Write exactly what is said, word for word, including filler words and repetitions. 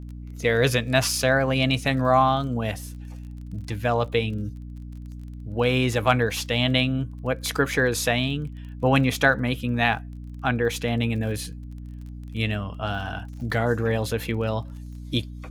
there isn't necessarily anything wrong with developing ways of understanding what Scripture is saying, but when you start making that understanding and those, you know, uh, guardrails, if you will, e-